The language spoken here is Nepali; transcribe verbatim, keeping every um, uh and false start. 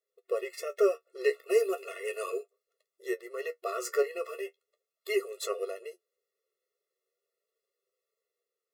परीक्षा त लेख्नै मन लागेन हौ। यदि मैले पास गरिन भने के हुन्छ होला नि?